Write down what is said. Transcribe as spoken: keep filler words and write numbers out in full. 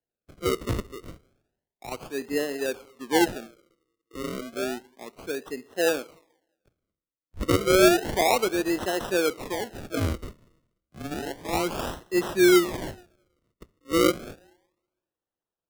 oxygen division the oxygen pair. The part of it is actually a constant has issues with